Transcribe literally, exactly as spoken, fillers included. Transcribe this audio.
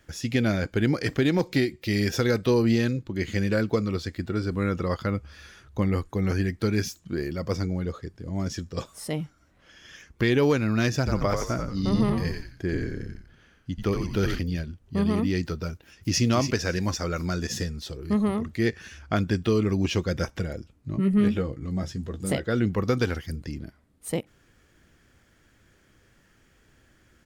Así que nada, esperemos, esperemos que, que salga todo bien, porque en general cuando los escritores se ponen a trabajar con los, con los directores, eh, la pasan como el ojete, vamos a decir todo. Sí. Pero bueno, en una de esas no, no pasa, pasa y, uh-huh. este, y, to, y todo es genial, y uh-huh. alegría y total. Y si no, sí, empezaremos sí. a hablar mal de Censor, ¿viejo? Uh-huh. Porque ante todo el orgullo catastral, ¿no? Uh-huh. Es lo, lo más importante. Sí. Acá lo importante es la Argentina. Sí.